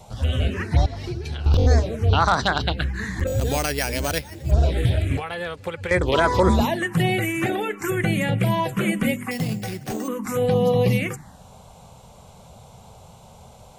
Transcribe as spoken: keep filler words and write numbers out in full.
बड़ा जी आ गया बारे बड़ा जी फुल प्लेट भरा फुल